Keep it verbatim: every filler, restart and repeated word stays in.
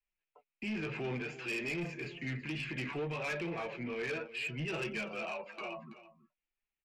Diese Form des Trainings ist üblich für die Vorbereitung auf neue, schwierigere Aufgaben.